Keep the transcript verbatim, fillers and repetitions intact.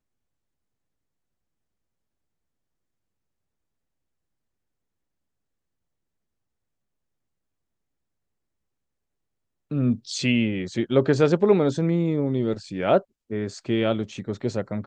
Mm, sí, sí. Lo que se hace por lo menos en mi universidad es que a los chicos que sacan